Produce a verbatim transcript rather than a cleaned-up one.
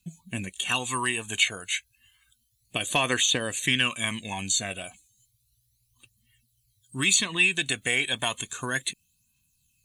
and the Calvary of the Church by Father Serafino M. Lanzetta. Recently, the debate about the correct